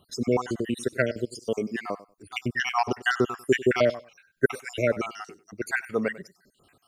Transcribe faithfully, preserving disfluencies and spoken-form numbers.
some more cohesive habits. So, you know, if I can get it all together and figure it out, definitely have the potential to make it.